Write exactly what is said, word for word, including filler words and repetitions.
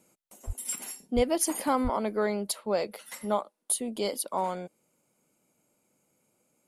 Never to come on a green twig, not to get on